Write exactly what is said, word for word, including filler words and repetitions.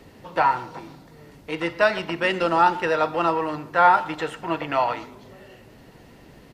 Tanti, e i dettagli dipendono anche dalla buona volontà di ciascuno di noi.